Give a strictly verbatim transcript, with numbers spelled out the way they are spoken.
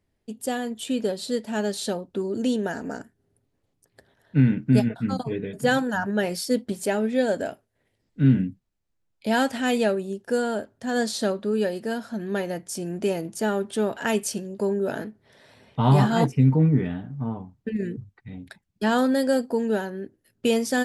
一站去的是它的首都利马嘛，嗯然嗯嗯，后对对对，你知道南美是比较热的，嗯然后它有一个它的首都有一个很美的景点叫做爱情公园，然哦，爱后情公园哦嗯，，OK，然后那个公园边上